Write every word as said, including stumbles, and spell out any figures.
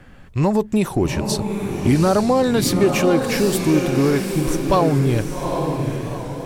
Но вот не хочется. И нормально себя человек чувствует и говорит: ну, вполне.